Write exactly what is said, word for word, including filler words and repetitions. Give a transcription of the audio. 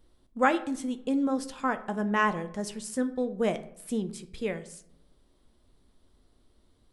Right into the inmost heart of a matter does her simple wit seem to pierce.